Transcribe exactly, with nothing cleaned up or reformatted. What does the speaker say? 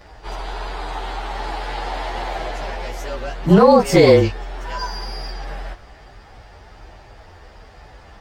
Naughty.